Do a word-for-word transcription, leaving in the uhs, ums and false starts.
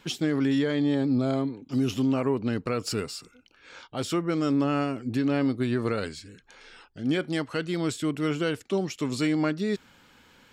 влияние на международные процессы, особенно на динамику Евразии. Нет необходимости утверждать в том, что взаимодействие